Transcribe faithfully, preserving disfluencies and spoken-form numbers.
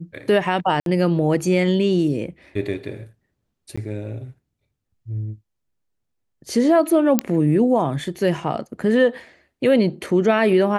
对，对，还要把那个膜煎粒。对对对，这个，嗯，其实要做那种捕鱼网是最好的，可是因为你图抓鱼的话，